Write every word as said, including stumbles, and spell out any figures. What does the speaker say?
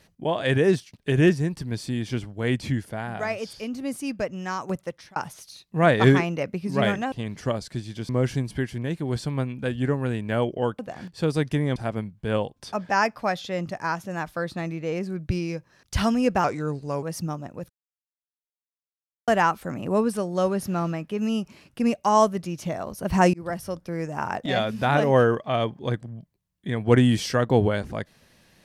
Well, it is it is intimacy. It's just way too fast. Right. It's intimacy, but not with the trust right. behind it, it because right. you don't know. You can't trust because you just emotionally and spiritually naked with someone that you don't really know or them. So it's like getting them to haven't built. A bad question to ask in that first ninety days would be, tell me about your lowest moment with it out for me. What was the lowest moment? Give me give me all the details of how you wrestled through that. Yeah, and that like, or uh like you know, what do you struggle with? Like